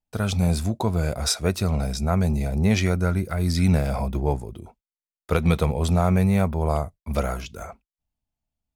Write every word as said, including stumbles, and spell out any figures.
Strážne zvukové a svetelné znamenia nežiadali aj z iného dôvodu. Predmetom oznámenia bola vražda.